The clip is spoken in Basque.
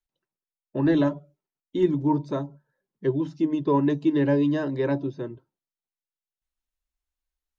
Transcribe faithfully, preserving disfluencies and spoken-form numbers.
Honela, hil-gurtza eguzki mito honekin eragina geratu zen.